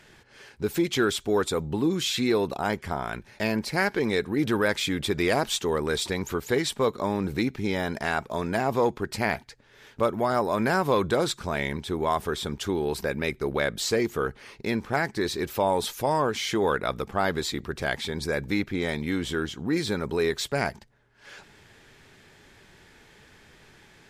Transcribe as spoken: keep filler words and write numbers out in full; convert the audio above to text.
The feature sports a blue shield icon, and tapping it redirects you to the App Store listing for Facebook-owned V P N app Onavo Protect. But while Onavo does claim to offer some tools that make the web safer, in practice it falls far short of the privacy protections that V P N users reasonably expect.